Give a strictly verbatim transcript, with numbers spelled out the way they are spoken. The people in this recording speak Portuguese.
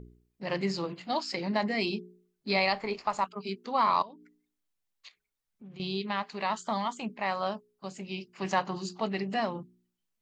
Era dezoito, não sei, uma idade aí. E aí ela teria que passar pro ritual de maturação, assim, pra ela conseguir usar todos os poderes dela.